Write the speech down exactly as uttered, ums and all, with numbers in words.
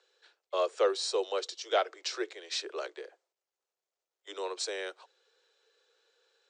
uh, thirst so much that you got to be tricking and shit like that. You know what I'm saying?